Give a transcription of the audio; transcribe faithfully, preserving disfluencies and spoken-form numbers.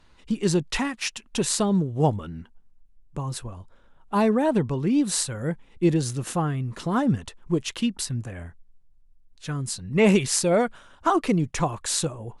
He is attached to some woman. Boswell. I rather believe, sir, it is the fine climate which keeps him there. Johnson. Nay, sir, how can you talk so?